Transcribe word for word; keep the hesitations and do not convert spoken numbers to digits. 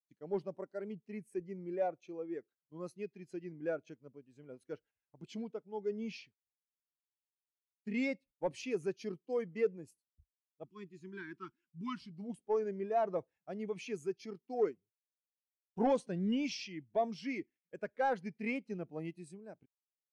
Можно прокормить тридцать один миллиард человек. Но у нас нет тридцать один миллиард человек на планете Земля. Ты скажешь, а почему так много нищих? Треть вообще за чертой бедности на планете Земля. Это больше двух с половиной миллиардов. Они вообще за чертой. Просто нищие, бомжи. Это каждый третий на планете Земля.